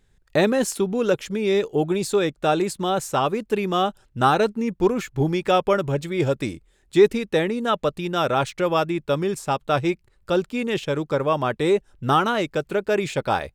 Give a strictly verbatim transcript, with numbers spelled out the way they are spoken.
M S સુબ્બુલક્ષ્મીએ ઓગણીસસો એકતાલીસમાં 'સાવિત્રી'માં નારદની પુરુષ ભૂમિકા પણ ભજવી હતી, જેથી તેણીના પતિના રાષ્ટ્રવાદી તમિલ સાપ્તાહિક કલ્કીને શરૂ કરવા માટે નાણાં એકત્ર કરી શકાય.